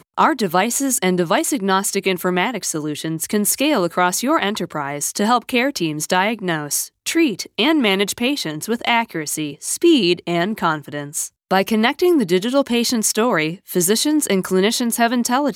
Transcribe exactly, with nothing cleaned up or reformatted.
Our devices and device-agnostic informatics solutions can scale across your enterprise to help care teams diagnose, treat, and manage patients with accuracy, speed, and confidence. By connecting the digital patient story, physicians and clinicians have intelligence